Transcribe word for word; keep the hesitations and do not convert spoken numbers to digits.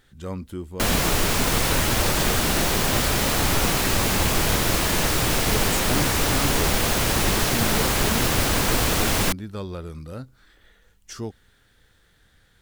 John Tufan. Kendi dallarında çok